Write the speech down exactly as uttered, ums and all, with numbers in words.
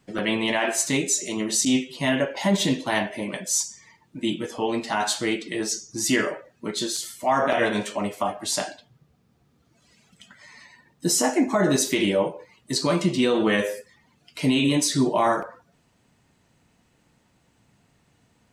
living in the United States and you receive Canada pension plan payments, the withholding tax rate is zero, which is far better than twenty-five percent. The second part of this video is going to deal with Canadians who are